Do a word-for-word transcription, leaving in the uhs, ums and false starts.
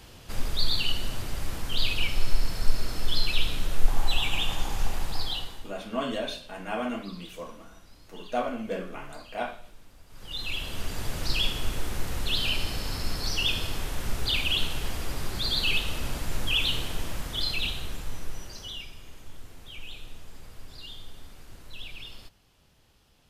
Les noies anaven amb l'uniforme, portaven un vel blanc al cap.